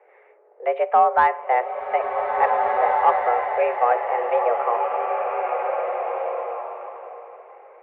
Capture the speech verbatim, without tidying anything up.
Digital live test six. Offer free voice and video call.